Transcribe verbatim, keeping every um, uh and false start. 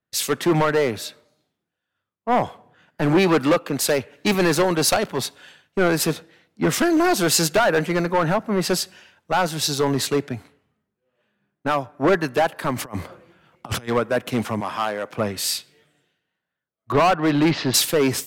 It's for two more days. Oh, and we would look and say, even his own disciples, you know, they said, your friend Lazarus has died. Aren't you going to go and help him? He says, Lazarus is only sleeping. Now, where did that come from? I'll tell you what, that came from a higher place. God releases faith